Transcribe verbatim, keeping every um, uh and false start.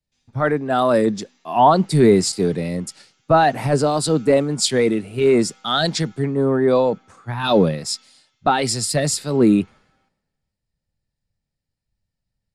imparted knowledge onto his students, but has also demonstrated his entrepreneurial prowess by successfully